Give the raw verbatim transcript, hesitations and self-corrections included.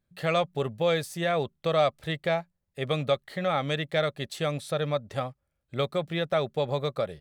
ଖେଳ ପୂର୍ବ ଏସିଆ, ଉତ୍ତର ଆଫ୍ରିକା ଏବଂ ଦକ୍ଷିଣ ଆମେରିକାର କିଛି ଅଂଶରେ ମଧ୍ୟ ଲୋକପ୍ରିୟତା ଉପଭୋଗ କରେ ।